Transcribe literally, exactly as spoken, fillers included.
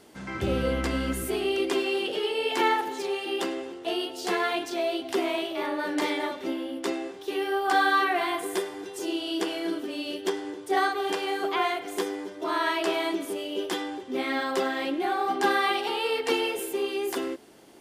A, B, C, D, E, F, G, H, I, J, K, L, M, N, O, P, Q, R, S, T, U, V, W, X, Y, and Z. Now I know my A B Cs.